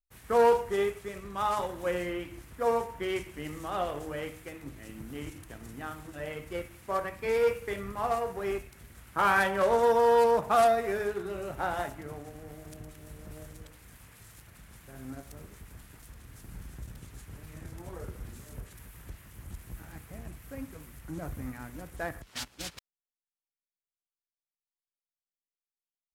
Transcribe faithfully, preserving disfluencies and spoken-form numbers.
So keep him awake, so keep him awake, and I need some young ladies for to keep him awake. Hi-yo, hi-yo, hi-yo. I can't think of nothing. I got that.